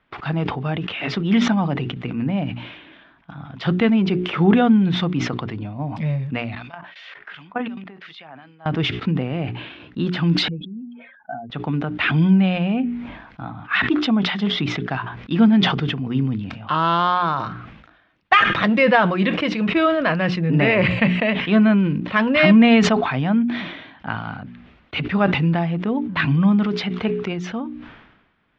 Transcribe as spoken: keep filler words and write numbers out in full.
북한의 도발이 계속 일상화가 됐기 때문에 어, 저 때는 이제 교련 수업이 있었거든요. 네. 네, 아마 그런 걸 염두에 두지 않았나도 싶은데 이 정책이 어, 조금 더 당내에 어, 합의점을 찾을 수 있을까? 이거는 저도 좀 의문이에요. 아, 딱 반대다 뭐 이렇게 지금 표현은 안 하시는데 네. 이거는 당내... 당내에서 과연 아, 대표가 된다 해도 당론으로 채택돼서